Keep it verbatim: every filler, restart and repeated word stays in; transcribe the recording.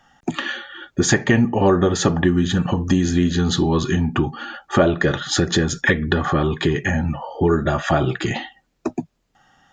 The second-order subdivision of these regions was into fylker, such as Egdafylke and Hordafylke.